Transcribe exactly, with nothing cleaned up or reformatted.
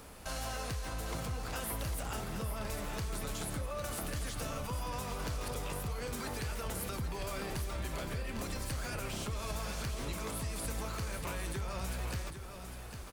Остаться одной значит скоро встретишь того, кто достоин быть рядом с тобой. И поверь, будет все хорошо. Не грусти, все плохое пройдет.